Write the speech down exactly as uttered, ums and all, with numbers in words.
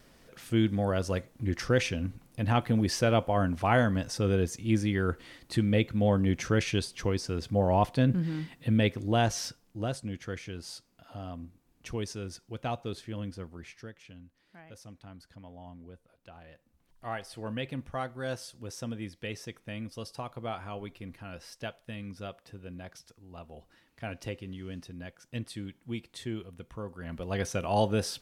food more as like nutrition, and how can we set up our environment so that it's easier to make more nutritious choices more often mm-hmm. and make less less nutritious um, choices without those feelings of restriction right. that sometimes come along with a diet. All right, so we're making progress with some of these basic things. Let's talk about how we can kind of step things up to the next level, kind of taking you into next into week two of the program. But like I said, all this